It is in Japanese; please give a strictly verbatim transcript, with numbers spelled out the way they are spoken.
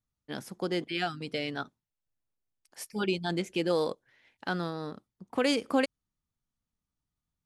そこで出会うみたいなストーリーなんですけど、あの、これ、これ